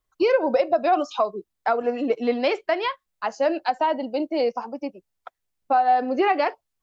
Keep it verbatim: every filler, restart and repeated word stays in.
كتير، وبقيت ببيعه لاصحابي او لل- للناس تانية عشان اساعد البنت صاحبتي دي. فالمديره جت